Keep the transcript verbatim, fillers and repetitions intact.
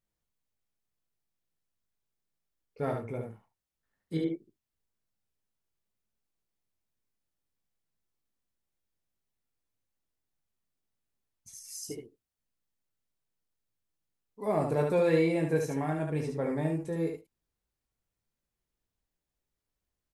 Claro, claro. Y sí, bueno, trato de ir entre semana principalmente.